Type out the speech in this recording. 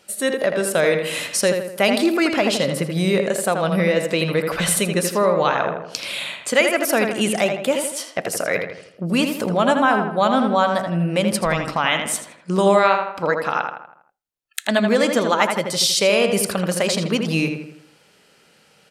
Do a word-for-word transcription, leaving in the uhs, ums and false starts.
episode. So thank you for your patience if you are someone who has been requesting this for a while. Today's episode is a guest episode with one of my one-on-one mentoring clients, Laura Brookhart. And I'm really delighted to share this conversation with you